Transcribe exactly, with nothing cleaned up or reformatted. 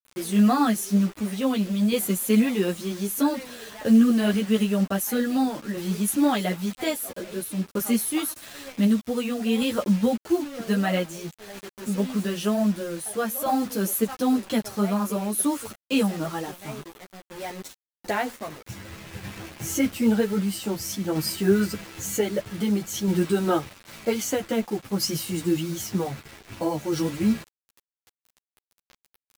des humains, et si nous pouvions éliminer ces cellules vieillissantes, nous ne réduirions pas seulement le vieillissement et la vitesse de son processus, mais nous pourrions guérir beaucoup de maladies. Beaucoup de gens de soixante, soixante-dix, quatre-vingts ans en souffrent et en meurent à la fin. C'est une révolution silencieuse, celle des médecines de demain. Elle s'attaque au processus de vieillissement. Or, aujourd'hui,